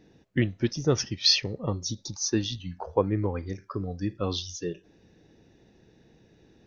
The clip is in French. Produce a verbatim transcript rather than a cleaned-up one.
Une petite inscription indique qu'il s'agit d'une croix mémorielle commandée par Gisèle.